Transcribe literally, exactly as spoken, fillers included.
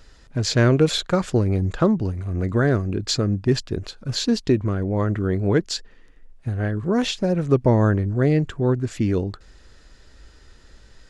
A sound of scuffling and tumbling on the ground at some distance assisted my wandering wits, and I rushed out of the barn and ran toward the field.